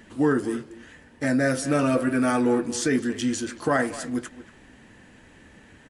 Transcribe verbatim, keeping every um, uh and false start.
worthy, and that's none other than our Lord and Savior Jesus Christ, which